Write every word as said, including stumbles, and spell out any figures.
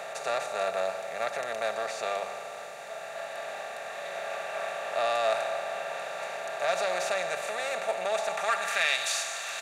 stuff that uh, you're not going to remember, so uh, as I was saying, the three impo- most important things